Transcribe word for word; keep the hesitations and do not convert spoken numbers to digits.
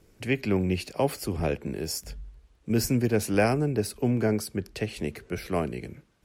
Entwicklung nicht aufzuhalten ist, müssen wir das Lernen des Umgangs mit Technik beschleunigen.